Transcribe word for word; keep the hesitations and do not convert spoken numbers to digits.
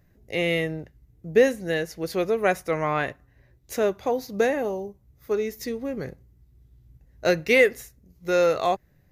in business, which was a restaurant, to post bail for these two women against the